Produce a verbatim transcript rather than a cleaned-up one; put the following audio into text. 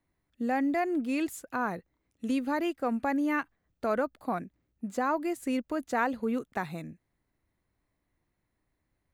London guilds ᱟᱨ ᱞᱤᱵᱷᱟᱨᱤ ᱠᱳᱢᱯᱟᱱᱤᱭᱟᱜ ᱛᱚᱨᱚᱯᱷ ᱠᱷᱚᱱ ᱡᱟᱣᱜᱮ ᱥᱤᱨᱯᱟᱹ ᱪᱟᱞ ᱦᱩᱭᱩᱜ ᱛᱟᱦᱮᱱ ᱾